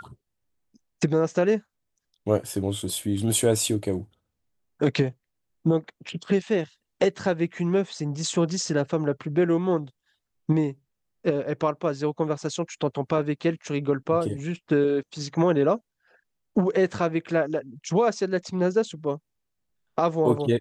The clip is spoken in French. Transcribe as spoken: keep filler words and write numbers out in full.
T'es bien installé? Ouais, c'est bon, je suis, je me suis assis au cas où. Ok. Donc, tu préfères être avec une meuf, c'est une dix sur dix, c'est la femme la plus belle au monde, mais euh, elle parle pas, zéro conversation, tu t'entends pas avec elle, tu rigoles pas, Ok. juste euh, physiquement, elle est là. Ou être avec la, la- Tu vois, c'est de la team Nasdaq ou pas? Avant, Ok. avant.